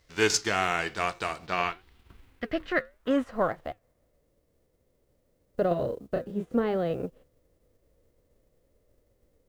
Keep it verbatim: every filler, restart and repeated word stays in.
this guy, dot, dot, dot. The picture is horrific. But, all, but he's smiling.